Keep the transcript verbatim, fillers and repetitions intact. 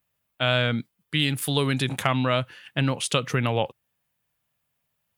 um, being fluent in camera and not stuttering a lot.